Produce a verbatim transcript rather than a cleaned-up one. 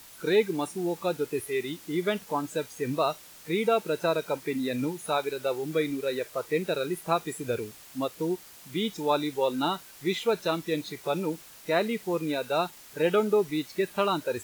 Craig Masuoka ಜೊತೆ ಸೇರಿ event concepts ಎಂಬ ಕ್ರೀಡಾ ಪ್ರಚಾರ ಕಂಪನಿಯನ್ನು ಸಾವಿರದ ಒಂಬೈನೂರ ಎಪ್ಪತ್ತೆಂಟರಲ್ಲಿ ಸ್ಥಾಪಿಸಿದರು ಮತ್ತು ಬೀಚ್ ವಾಲಿಬಾಲ್ನ ವಿಶ್ವ ಚಾಂಪಿಯನ್ಶಿಪ್ ಅನ್ನು ಕ್ಯಾಲಿಫೋರ್ನಿಯಾದ ರೆಡೊಂಡೋ ಬೀಚ್ಗೆ ಸ್ಥಳಾಂತರಿಸಿದರು.